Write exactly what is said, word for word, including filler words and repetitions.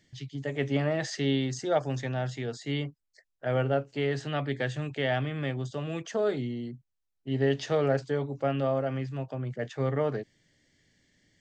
chiquita que tiene sí, sí va a funcionar sí o sí. La verdad que es una aplicación que a mí me gustó mucho y, y de hecho la estoy ocupando ahora mismo con mi cachorro.